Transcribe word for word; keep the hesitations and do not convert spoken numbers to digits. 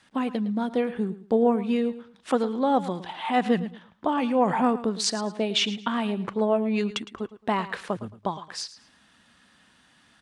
by the mother who bore you, for the love of heaven, by your hope of salvation, I implore you to put back for the box."